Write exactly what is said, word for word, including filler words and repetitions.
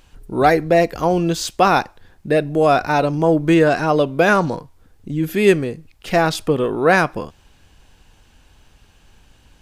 Right back on the spot. That boy out of Mobile, Alabama. You feel me? Casper the Rapper.